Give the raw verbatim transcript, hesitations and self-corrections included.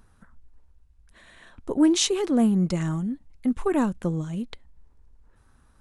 But when she had lain down and put out the light,